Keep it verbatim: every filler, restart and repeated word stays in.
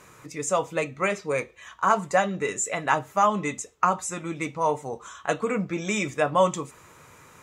with yourself, like breath work. I've done this and I found it absolutely powerful. I couldn't believe the amount of